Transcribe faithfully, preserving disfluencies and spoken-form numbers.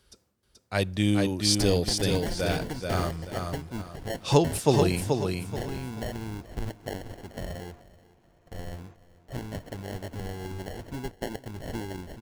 I do, I do still think that, that um, um, um, hopefully, hopefully,